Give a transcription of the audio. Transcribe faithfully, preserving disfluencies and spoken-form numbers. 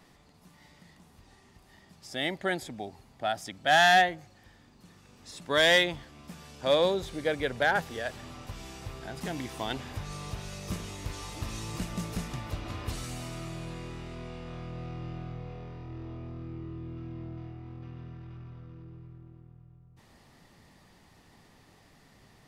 Same principle, plastic bag, spray, hose. We got to get a bath yet. That's going to be fun.